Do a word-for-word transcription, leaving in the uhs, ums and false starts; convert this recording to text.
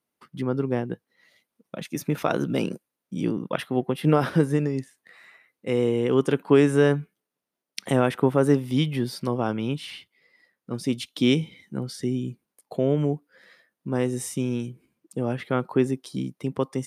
de madrugada. Eu acho que isso me faz bem. E eu acho que eu vou continuar fazendo isso. É, outra coisa, eu acho que eu vou fazer vídeos novamente. Não sei de quê, não sei como, mas assim, eu acho que é uma coisa que tem potencial